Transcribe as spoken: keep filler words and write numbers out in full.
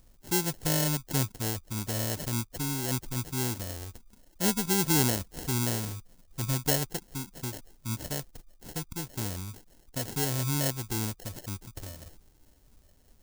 He was fair, gentle, and dead, and two and twenty years old, and it was easy enough to know from her delicate features and soft, shapeless limbs that Thea had never been accustomed to play.